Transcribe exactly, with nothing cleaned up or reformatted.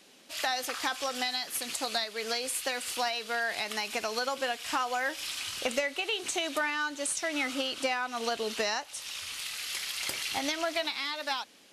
Those a couple of minutes until they release their flavor and they get a little bit of color. If they're getting too brown, just turn your heat down a little bit. And then we're going to add about